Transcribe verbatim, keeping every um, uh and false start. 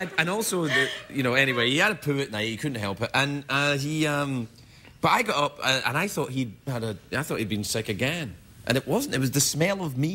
And also, the, you know, anyway, he had a poo at night. He couldn't help it, and uh, he. Um, but I got up, uh, and I thought he'd had a. I thought he'd been sick again, and it wasn't. It was the smell of me.